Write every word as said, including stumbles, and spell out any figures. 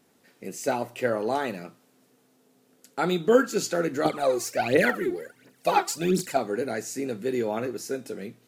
in South Carolina. I mean, birds just started dropping out of the sky everywhere. Fox News covered it. I seen a video on it. It was sent to me.